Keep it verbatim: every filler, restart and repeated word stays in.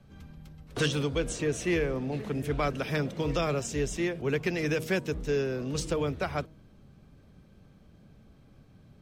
التجربات السياسية ممكن في بعض الأحيان تكون ظاهرة سياسية، ولكن إذا فاتت المستوى نتاعها